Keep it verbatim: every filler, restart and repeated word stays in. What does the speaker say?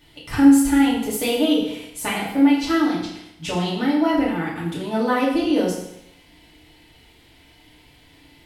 It comes time to say, hey, sign up for my challenge, join my webinar, I'm doing a live videos.